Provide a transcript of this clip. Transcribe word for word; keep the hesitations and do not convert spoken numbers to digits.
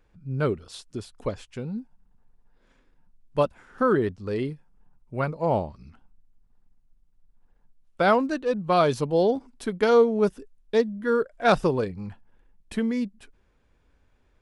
noticed this question, but hurriedly went on. Found it advisable to go with Edgar Atheling to meet